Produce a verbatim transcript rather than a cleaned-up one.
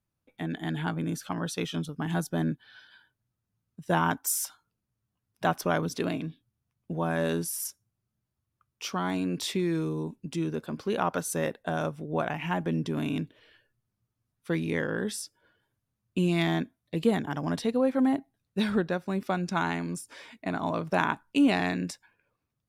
and, and having these conversations with my husband, that's, that's what I was doing, was trying to do the complete opposite of what I had been doing for years. And again, I don't want to take away from it. There were definitely fun times and all of that. And